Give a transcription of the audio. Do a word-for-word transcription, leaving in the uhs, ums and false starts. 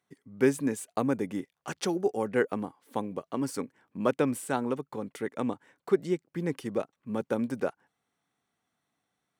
business ꯑꯃꯗꯒꯤ ꯑꯆꯧꯕ order ꯑꯃ ꯐꯪꯕ ꯑꯃꯁꯨꯡ ꯃꯇꯝ ꯁꯥꯡꯂꯕ ꯀꯣꯟꯇ꯭ꯔꯦꯛ ꯑꯃ ꯈꯨꯠꯌꯦꯛ ꯄꯤꯅꯈꯤꯕ ꯃꯇꯝꯗꯨꯗ